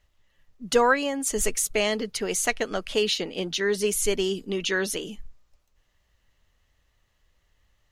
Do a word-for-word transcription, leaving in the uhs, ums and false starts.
Dorrian's has expanded to a second location in Jersey City, New Jersey.